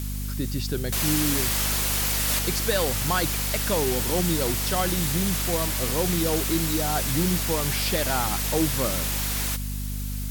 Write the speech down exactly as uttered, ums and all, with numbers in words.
Dit is de Mercurius. Ik spel Mike Echo Romeo Charlie Uniform Romeo India Uniform Sierra over.